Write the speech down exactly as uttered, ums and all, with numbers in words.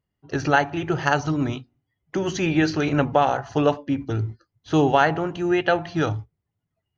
is likely to hassle me too seriously in a bar full of people, so why don't you wait out here?